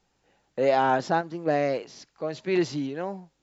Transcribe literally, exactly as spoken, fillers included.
They are something like conspiracy, you know